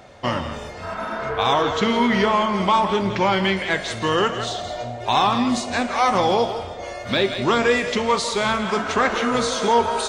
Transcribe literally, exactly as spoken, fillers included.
Our two young mountain climbing experts, Hans and Otto, make ready to ascend the treacherous slopes